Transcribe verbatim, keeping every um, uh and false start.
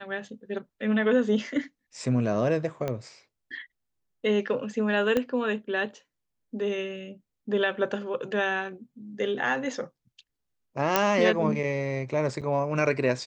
una wea así, pero es una cosa así. Simuladores de juegos. Eh, como simuladores como de Splash, de, de la plataforma, de, la- del- ah, de eso. Ah, ya Ya como como, que, claro, así como una recreación